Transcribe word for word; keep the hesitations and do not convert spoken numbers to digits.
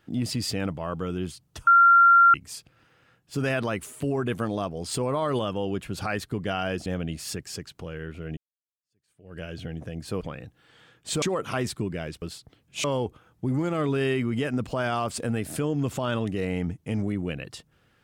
You see Santa Barbara, there's leagues. So they had like four different levels. So at our level, which was high school guys, didn't have any six six players or any six four guys or anything. So playing. So short high school guys was so we win our league, we get in the playoffs, and they film the final game, and we win it.